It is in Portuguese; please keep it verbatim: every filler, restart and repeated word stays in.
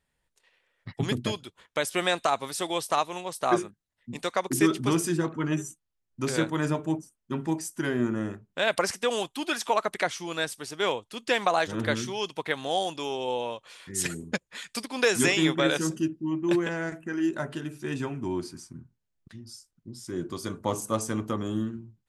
Comi tudo pra experimentar, pra ver se eu gostava ou não gostava. Então acaba que você, Do- tipo, Doce japonês, doce é, japonês é um pouco, é um pouco estranho, né? é, parece que tem um, tudo eles colocam Pikachu, né? Você percebeu? Tudo tem a embalagem do Aham. Pikachu, do Pokémon, do É. tudo com E eu tenho a desenho, impressão parece. que tudo é aquele, aquele feijão doce, assim. Não, s- não sei, eu tô sendo, posso estar sendo também.